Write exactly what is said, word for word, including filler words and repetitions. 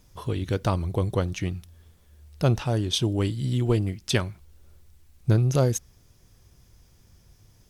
和一个大满贯冠军，但她也是唯一一位女将能在